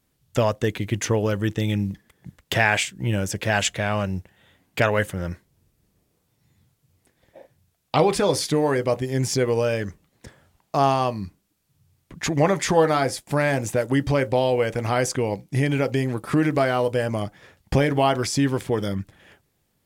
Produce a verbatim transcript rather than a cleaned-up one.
thought they could control everything and cash, you know, it's a cash cow, and got away from them. I will tell a story about the N C double A. Um, one of Troy and I's friends that we played ball with in high school, he ended up being recruited by Alabama, played wide receiver for them.